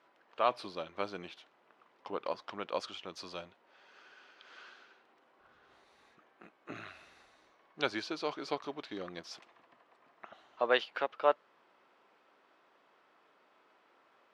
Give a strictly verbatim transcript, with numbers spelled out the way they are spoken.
da zu sein, weiß ich nicht. Komplett, aus, komplett ausgestattet zu sein. Ja, siehst du, ist auch, ist auch kaputt gegangen jetzt. Aber ich hab grad